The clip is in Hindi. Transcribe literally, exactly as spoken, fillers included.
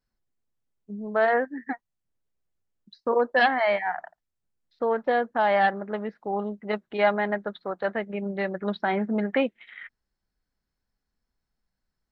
बस सोचा है यार। सोचा था यार, मतलब स्कूल जब किया मैंने तब सोचा था कि मुझे मतलब साइंस मिलती।